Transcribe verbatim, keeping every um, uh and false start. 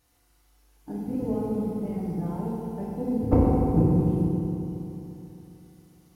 Until one of them died, I couldn't think clearly.